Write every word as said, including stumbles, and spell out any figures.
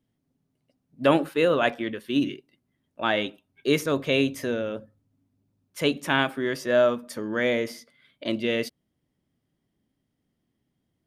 don't feel like you're defeated. Like, it's okay to take time for yourself, to rest, and just